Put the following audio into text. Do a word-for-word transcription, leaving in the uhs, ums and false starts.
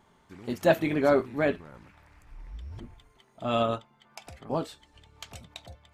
It's definitely going to go red. Uh, what?